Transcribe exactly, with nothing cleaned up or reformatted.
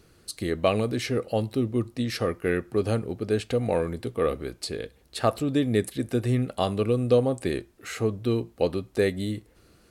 কে বাংলাদেশের অন্তর্বর্তী সরকারের প্রধান উপদেষ্টা মনোনীত করা হয়েছে। ছাত্রদের নেতৃত্বাধীন আন্দোলন দমাতে সদ্য পদত্যাগী